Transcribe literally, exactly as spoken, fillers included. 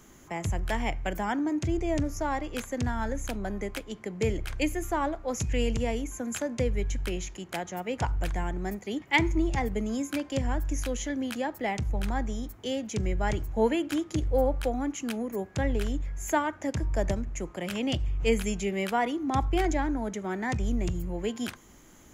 ਪੈ ਸਕਦਾ ਹੈ। ਪ੍ਰਧਾਨ ਮੰਤਰੀ ਦੇ ਅਨੁਸਾਰ ਇਸ ਨਾਲ ਸੰਬੰਧਿਤ ਇੱਕ ਬਿੱਲ ਇਸ ਸਾਲ ਆਸਟ੍ਰੇਲੀਆਈ ਸੰਸਦ ਦੇ ਵਿੱਚ ਪੇਸ਼ ਕੀਤਾ ਜਾਵੇਗਾ। ਪ੍ਰਧਾਨ ਮੰਤਰੀ ਐਂਥਨੀ ਐਲਬਨੀਜ਼ ਨੇ ਕਿਹਾ ਕਿ ਸੋਸ਼ਲ ਮੀਡੀਆ ਪਲੇਟਫਾਰਮਾਂ ਦੀ ਇਹ ਜ਼ਿੰਮੇਵਾਰੀ ਹੋਵੇਗੀ ਕਿ ਉਹ ਪਹੁੰਚ ਨੂੰ ਰੋਕਣ ਲਈ ਸਾਰਥਕ ਕਦਮ ਚੁੱਕ ਰਹੇ ਨੇ। ਇਸ ਦੀ ਜ਼ਿੰਮੇਵਾਰੀ ਮਾਪਿਆਂ ਜਾਂ ਨੌਜਵਾਨਾਂ ਦੀ ਨਹੀਂ ਹੋਵੇਗੀ।